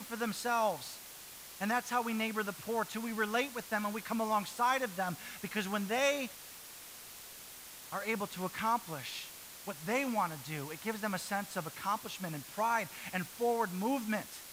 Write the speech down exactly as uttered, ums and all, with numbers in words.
for themselves. And that's how we neighbor the poor too. We relate with them and we come alongside of them, because when they are able to accomplish what they want to do, it gives them a sense of accomplishment and pride and forward movement.